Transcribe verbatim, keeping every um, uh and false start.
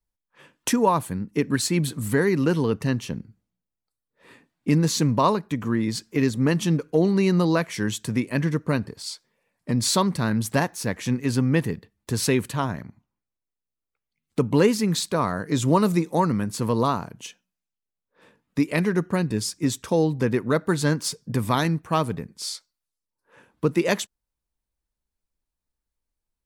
Too often, it receives very little attention. In the symbolic degrees, it is mentioned only in the lectures to the entered apprentice, and sometimes that section is omitted to save time. The blazing star is one of the ornaments of a lodge. The entered apprentice is told that it represents divine providence, but the expert